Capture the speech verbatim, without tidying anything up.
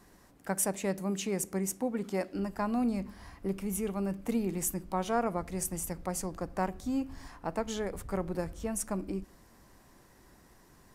Как сообщают в эм че эс по республике, накануне ликвидированы три лесных пожара в окрестностях поселка Тарки, а также в Карабудакенском и